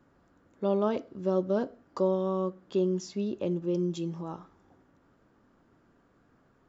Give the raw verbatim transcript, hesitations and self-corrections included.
Lloyd Valberg Goh Keng Swee and Wen Jinhua